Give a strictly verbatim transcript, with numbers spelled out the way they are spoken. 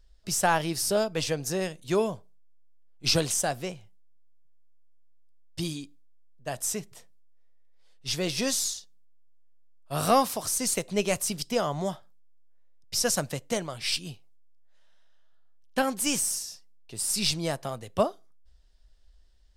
puis ça arrive ça, ben je vais me dire, yo, je le savais. Puis, that's it. Je vais juste renforcer cette négativité en moi. Puis ça, ça me fait tellement chier. Tandis que si je m'y attendais pas,